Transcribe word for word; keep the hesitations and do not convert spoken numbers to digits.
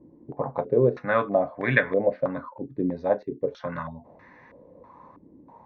Прокотилась не одна хвиля вимушених оптимізацій персоналу.